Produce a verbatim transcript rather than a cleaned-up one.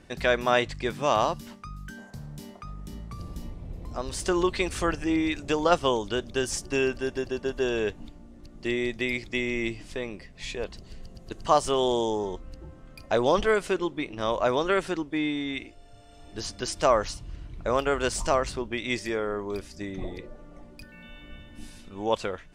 I think I might give up. I'm still looking for the the level, the this the the the the the the the the, the thing. Shit, the puzzle. I wonder if it'll be no. I wonder if it'll be this the stars. I wonder if the stars will be easier with the water.